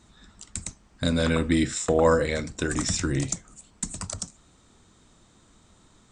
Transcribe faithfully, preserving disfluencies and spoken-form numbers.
and then it would be four and thirty-three.